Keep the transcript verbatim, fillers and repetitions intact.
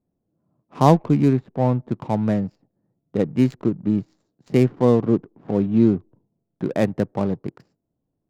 How could you respond to comments that this could be safer route for you to enter politics?